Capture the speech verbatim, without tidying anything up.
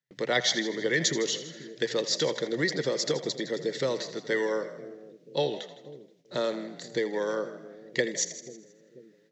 But actually, when we got into it, they felt stuck. And the reason they felt stuck was because they felt that they were old and they were getting